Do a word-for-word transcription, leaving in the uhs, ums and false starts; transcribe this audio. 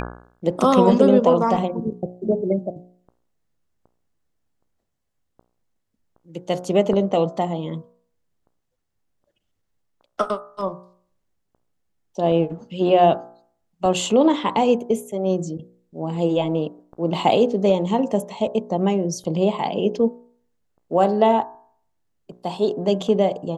اه، للتقييمات اللي ومبابي انت برضه عمل قلتها، كويس. الترتيبات اللي انت بالترتيبات اللي انت قلتها يعني. اه. طيب هي برشلونة حققت ايه السنة دي؟ وهي يعني واللي حققته ده يعني هل تستحق التميز في اللي هي حققته، ولا التحقيق ده كده يعني